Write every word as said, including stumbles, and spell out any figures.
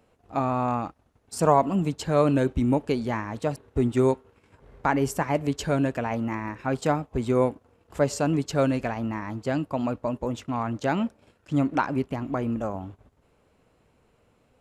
สอบต้องวิเชอร์ในปีมกเกียร์choประโยคปฏิเสธวิเชอร์ในกลายนาให้ cho ประโยค question วิเชอร์ในกลายนาจังก็ไม่ปนปนงอนจังขยมด่าวิเตียงใบมดอง